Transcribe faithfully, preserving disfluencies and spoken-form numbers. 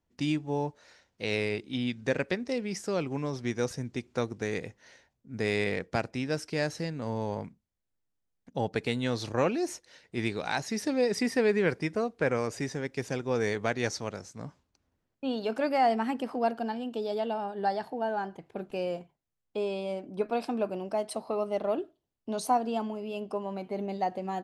activo, eh, y de repente he visto algunos videos en TikTok de, de partidas que hacen o, o pequeños roles y digo, ah, sí se ve, sí se ve divertido, pero sí se ve que es algo de varias horas, ¿no? Sí, yo creo que además hay que jugar con alguien que ya, ya lo, lo haya jugado antes, porque eh, yo, por ejemplo, que nunca he hecho juegos de rol, no sabría muy bien cómo meterme en la temática